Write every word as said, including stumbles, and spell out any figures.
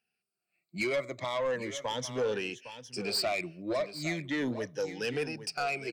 You have the power and responsibility to decide what you do with the limited time that